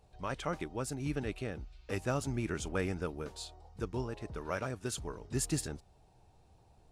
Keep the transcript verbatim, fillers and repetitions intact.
My target wasn't even a kin, a thousand meters away in the woods. The bullet hit the right eye of this world. This distance